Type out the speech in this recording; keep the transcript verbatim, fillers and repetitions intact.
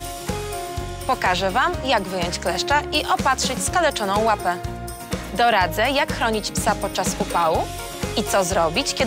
Pokażę Wam, jak wyjąć kleszcza i opatrzyć skaleczoną łapę. Doradzę, jak chronić psa podczas upału i co zrobić, kiedy